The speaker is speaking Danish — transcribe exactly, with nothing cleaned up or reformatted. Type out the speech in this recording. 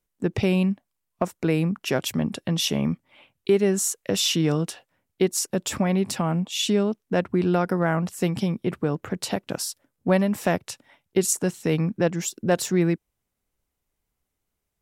The pain of blame, judgment, and shame. It is a shield. It's a twenty-ton shield that we lug around thinking it will protect us, when in fact, it's the thing that that's really